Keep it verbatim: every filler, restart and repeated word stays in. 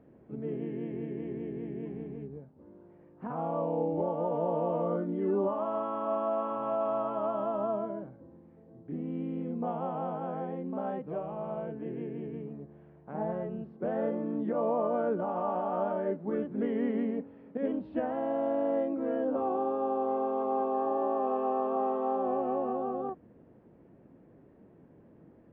me how warm you are. Be mine, my darling, and spend your life with me in Shangri-La.